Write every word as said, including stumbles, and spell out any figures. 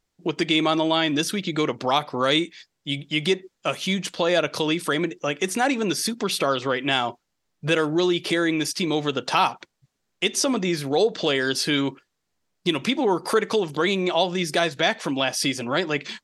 with the game on the line. This week you go to Brock Wright. You you get a huge play out of Khalif Raymond. Like, it's not even the superstars right now that are really carrying this team over the top. It's some of these role players who, you know, people were critical of bringing all of these guys back from last season, right? Like